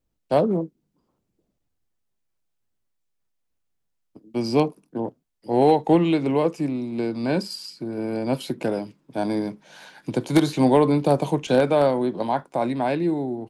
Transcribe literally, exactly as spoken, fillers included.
أيوه. بالضبط آه. وهو كل دلوقتي ال الناس آآ نفس الكلام، يعني أنت بتدرس لمجرد إن أنت هتاخد شهادة ويبقى معاك تعليم عالي و